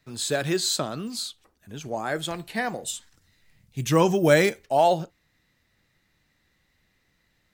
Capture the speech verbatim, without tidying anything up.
and set his sons and his wives on camels. He drove away all